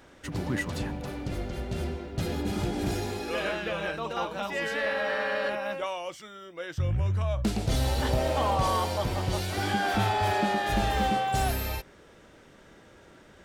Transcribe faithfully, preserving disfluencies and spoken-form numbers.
是不会收钱的。人人都看不见，要是没什么看。